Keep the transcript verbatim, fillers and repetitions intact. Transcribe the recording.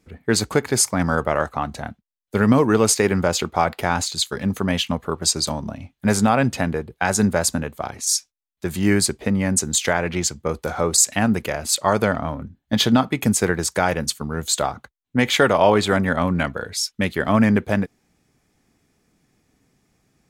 Here's a quick disclaimer about our content. The Remote Real Estate Investor Podcast is for informational purposes only and is not intended as investment advice. The views, opinions, and strategies of both the hosts and the guests are their own and should not be considered as guidance from Roofstock. Make sure to always run your own numbers, make your own independent